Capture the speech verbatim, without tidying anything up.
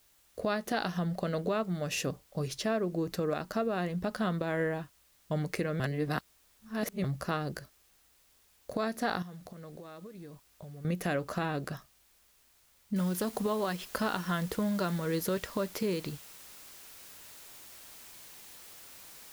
Kwata aha mukono gwa bumosho ohikye aha ruguuto rwa Kabale mpaka Mbarara omu kilomita mukaaga. Kwata aha mukono gwa buryo omu mita rukaaga. Nooza kuba wahika aha Ntungamo Resort Hotel.